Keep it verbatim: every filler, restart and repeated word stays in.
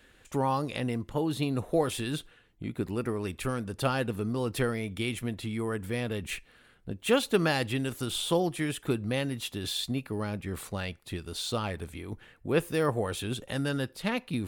strong and imposing horses, you could literally turn the tide of a military engagement to your advantage. Now, just imagine if the soldiers could manage to sneak around your flank to the side of you with their horses and then attack you